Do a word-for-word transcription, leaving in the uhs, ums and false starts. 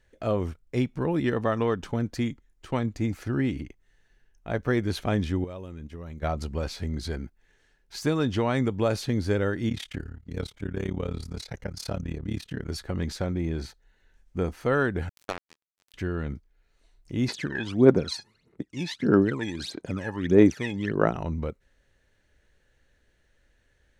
of April, year of our Lord twenty twenty-three. I pray this finds you well and enjoying God's blessings and still enjoying the blessings that are Easter. Yesterday was the second Sunday of Easter. This coming Sunday is the third Easter, and Easter is with us. Easter really is an everyday thing year round, but